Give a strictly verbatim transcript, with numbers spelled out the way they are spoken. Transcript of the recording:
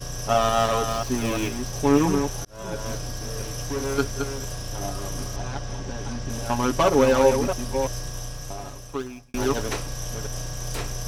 Uh, let's see, Plume, uh, Twitter, um, app that you can download. By the way, all of these people, uh, free to you.